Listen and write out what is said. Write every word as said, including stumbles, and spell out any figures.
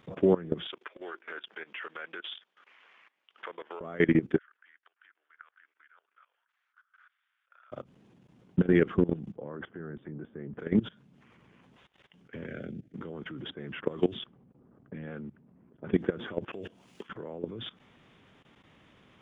pouring of support has been tremendous from a variety of different people, people we know, people we don't know, uh, many of whom are experiencing the same things and going through the same struggles. And I think that's helpful for all of us.